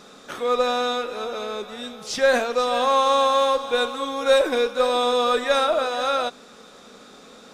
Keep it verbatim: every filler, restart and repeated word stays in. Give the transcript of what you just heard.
خورد این چهره به نور هدایت